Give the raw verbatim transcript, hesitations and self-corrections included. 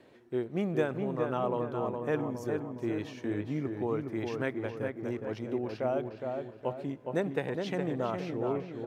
mindenhonnan állandóan elűzött és gyilkolt és megvetett nép a zsidóság, aki nem tehet semmi másról,